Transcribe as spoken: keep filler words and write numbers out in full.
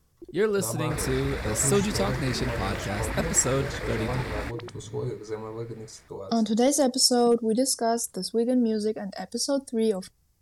You're listening to the Soju Talk Nation podcast, episode thirty-three. On today's episode, we discuss this week in music and episode three of